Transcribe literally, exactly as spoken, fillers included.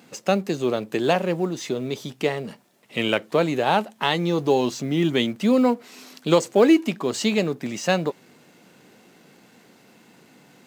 bastantes durante la Revolución Mexicana. En la actualidad, año dos mil veintiuno, los políticos siguen utilizando